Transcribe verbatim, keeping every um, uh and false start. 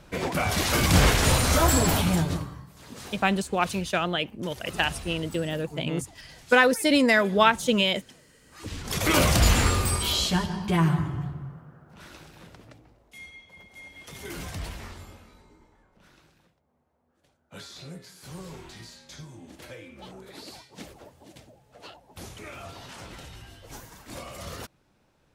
Double kill. If I'm just watching a show, I'm like multitasking and doing other things. Mm-hmm. But I was sitting there watching it. Shut down. A slit throat is too painless.